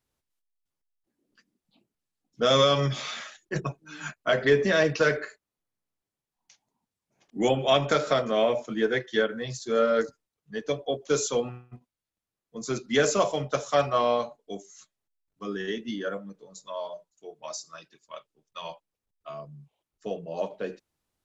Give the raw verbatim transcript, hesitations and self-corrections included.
Nou, um, ja, ek weet nie eintlik hoe om aan te gaan na verlede keer nie, so net om op te som, ons is besig om te gaan na, of wil hê die Here moet ons na volwassenheid toe vat, of na um, volmaaktheid